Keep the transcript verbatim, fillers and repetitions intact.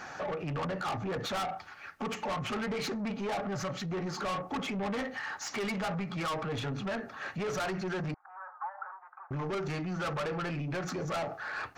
और इन्होंने काफी अच्छा कुछ कंसोलिडेशन भी किया अपने सब्सिडियरीज का और कुछ इन्होंने स्केलिंग अप भी किया ऑपरेशंस में। ये सारी चीजें ग्लोबल जेबीज बड़े बड़े लीडर्स के साथ